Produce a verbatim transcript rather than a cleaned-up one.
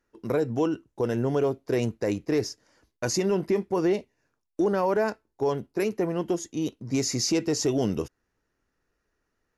Red Bull con el número treinta y tres, haciendo un tiempo de una hora con treinta minutos y diecisiete segundos.